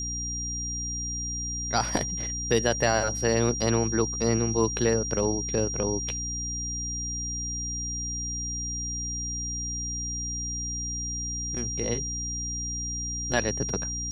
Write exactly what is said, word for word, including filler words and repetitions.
Ah, entonces ya te hace en un, en un blu- en un bucle, de otro bucle, de otro bucle. Ok, dale, te toca.